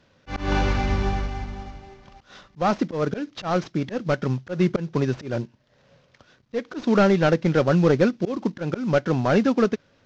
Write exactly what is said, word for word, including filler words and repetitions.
வாசிப்பவர்கள் Charles Peter மற்றும் பிரதீபன் புனிதசீலன். தெற்கு சூடானில் நடக்கின்ற வன்முறைகள், போர்க்குற்றங்கள் மற்றும் மனித குலத்துக்கு